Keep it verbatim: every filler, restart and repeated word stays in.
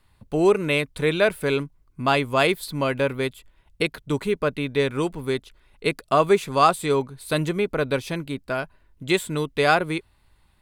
ਕਪੂਰ ਨੇ thriller film ਮਾਈ ਵਾਈਫਜ਼ murder ਵਿੱਚ ਇੱਕ ਦੁਖੀ ਪਤੀ ਦੇ ਰੂਪ ਵਿੱਚ ਇੱਕ ਅਵਿਸ਼ਵਾਸਯੋਗ ਸੰਜਮੀ ਪ੍ਰਦਰਸ਼ਨ ਕੀਤਾ, ਜਿਸ ਨੂੰ ਤਿਆਰ ਵੀ